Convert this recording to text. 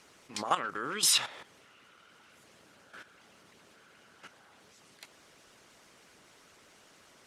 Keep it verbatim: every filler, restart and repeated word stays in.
monitors.